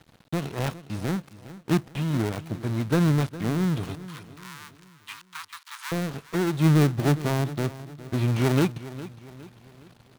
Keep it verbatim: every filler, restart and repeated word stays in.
air, disons, et puis euh, accompagné d'animations, de et d'une brocante, et d'une journée